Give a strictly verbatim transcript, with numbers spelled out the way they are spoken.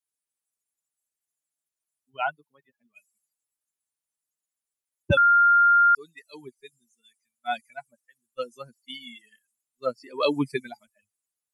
وعنده كوميديا حلوه على فكره. تقول لي اول فيلم كان كان احمد حلمي ظاهر فيه ظاهر فيه او اول فيلم لاحمد حلمي؟